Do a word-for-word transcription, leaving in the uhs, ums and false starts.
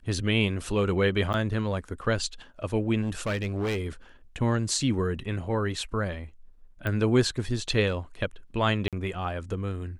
His mane flowed away behind him like the crest of a wind-fighting wave, torn seaward in hoary spray, and the whisk of his tail kept blinding the eye of the moon.